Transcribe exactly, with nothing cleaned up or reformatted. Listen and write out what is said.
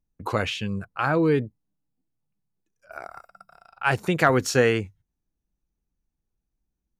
question, I would, uh, I think I would say